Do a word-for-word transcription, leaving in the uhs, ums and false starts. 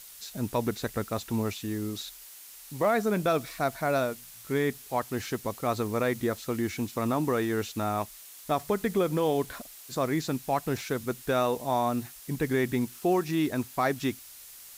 and public sector customers use. Verizon and Dell have had a great partnership across a variety of solutions for a number of years now. Now, of particular note is our recent partnership with Dell on integrating four G and five G